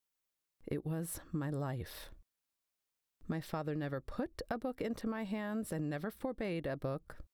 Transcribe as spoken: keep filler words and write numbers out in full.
It was my life. My father never put a book into my hands and never forbade a book.